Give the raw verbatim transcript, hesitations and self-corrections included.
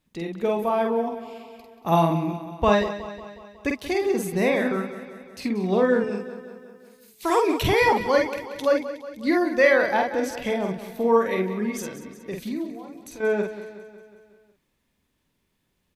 did go viral. Um, but the kid is there to learn from camp. Like, like you're there at this camp for a reason. If you want to